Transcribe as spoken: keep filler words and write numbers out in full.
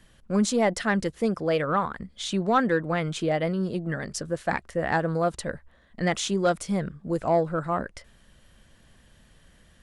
When she had time to think later on, she wondered when she had any ignorance of the fact that Adam loved her, and that she loved him with all her heart.